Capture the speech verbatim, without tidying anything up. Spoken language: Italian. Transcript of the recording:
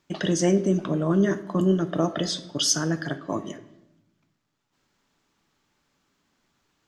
È presente in Polonia con una propria succursale a Cracovia.